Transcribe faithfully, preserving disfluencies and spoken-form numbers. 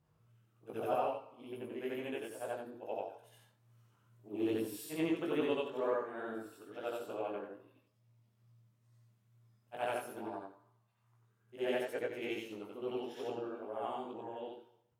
without even beginning to second thought. We can simply look to our parents for just about everything. That's the norm. The expectation of little children around the world